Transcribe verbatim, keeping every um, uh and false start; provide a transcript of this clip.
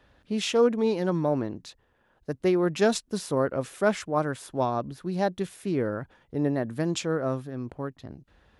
He showed me in a moment that they were just the sort of freshwater swabs we had to fear in an adventure of importance.